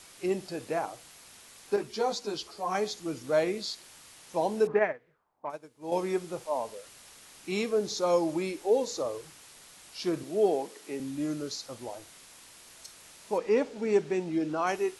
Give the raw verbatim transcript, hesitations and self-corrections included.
into death, that just as Christ was raised from the dead by the glory of the Father, even so we also should walk in newness of life. For if we have been united